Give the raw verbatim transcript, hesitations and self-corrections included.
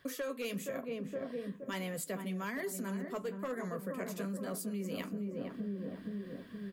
Show Game Show. Game Show. My name is Stephanie Myers, and I'm the public programmer for Touchstone's Nelson Museum.